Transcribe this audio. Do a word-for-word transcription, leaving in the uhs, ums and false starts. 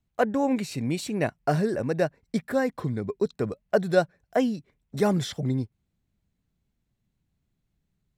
ꯑꯗꯣꯝꯒꯤ ꯁꯤꯟꯃꯤꯁꯤꯡꯅ ꯑꯍꯜ ꯑꯃꯗ ꯏꯀꯥꯏ ꯈꯨꯝꯅꯕ ꯎꯠꯇꯕ ꯑꯗꯨꯗ ꯑꯩ ꯌꯥꯝꯅ ꯁꯥꯎꯅꯤꯡꯉꯤ꯫